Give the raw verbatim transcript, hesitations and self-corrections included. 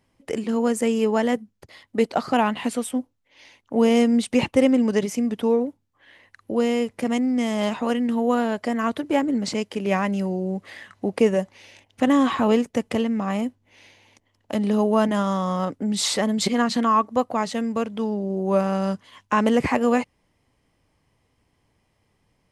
اللي هو زي ولد بيتأخر عن حصصه ومش بيحترم المدرسين بتوعه. وكمان آه، حوار ان هو كان على طول بيعمل مشاكل يعني و... وكده. فانا حاولت اتكلم معاه اللي هو انا مش انا مش هنا عشان اعاقبك وعشان برضو آه، اعمل لك حاجة وحشة.